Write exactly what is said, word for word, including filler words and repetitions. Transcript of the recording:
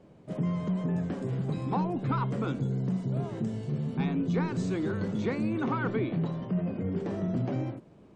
Paul Kaufman and jazz singer Jane Harvey.